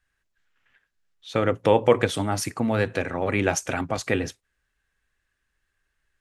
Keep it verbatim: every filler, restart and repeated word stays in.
Sobre todo porque son así como de terror y las trampas que les